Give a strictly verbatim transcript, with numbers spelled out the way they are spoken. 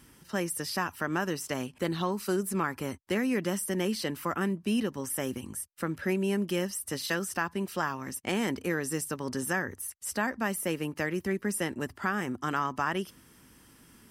place to shop for Mother's Day than Whole Foods Market. They're your destination for unbeatable savings, from premium gifts to show-stopping flowers and irresistible desserts. Start by saving thirty-three percent with Prime on all body